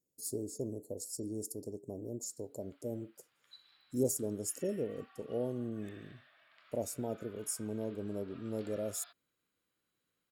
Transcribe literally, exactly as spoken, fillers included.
все еще, мне кажется, есть вот этот момент, что контент, если он выстреливает, то он просматривается много-много много раз.